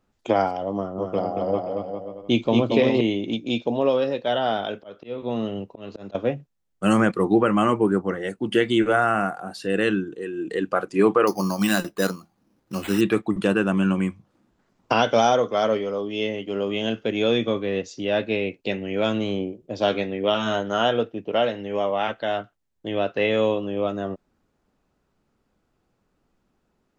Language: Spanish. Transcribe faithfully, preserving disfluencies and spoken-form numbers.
Claro, mano, claro, claro. ¿Y cómo ¿Y es cómo que, es? y, y- y cómo lo ves de cara al partido con, con el Santa Fe? Bueno, me preocupa, hermano, porque por ahí escuché que iba a hacer el, el, el partido, pero con nómina alterna. No sé si tú escuchaste también lo mismo. Ah, claro, claro, yo lo vi, yo lo vi en el periódico que decía que, que no iba ni, o sea, que no iba nada de los titulares, no iba Vaca, no iba Teo, no iba nada.